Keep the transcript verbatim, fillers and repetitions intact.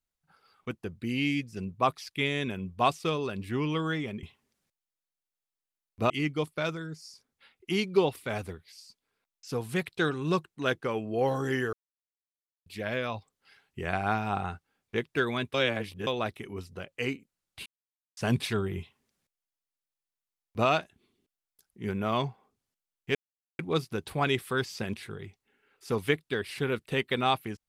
with the beads and buckskin and bustle and jewelry and but eagle feathers, eagle feathers. So Victor looked like a warrior. Jail. Yeah, Victor went voyage like it was the eighteenth century. But, you know, it, it was the twenty-first century. So Victor should have taken off his